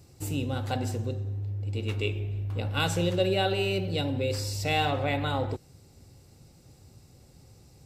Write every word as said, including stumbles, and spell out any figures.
maka disebut titik-titik. Yang A silinder hyalin, yang B sel renal.